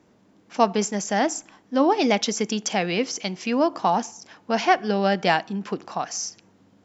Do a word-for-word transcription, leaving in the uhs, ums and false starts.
for businesses lower electricity tariffs and fuel costs will help lower their input costs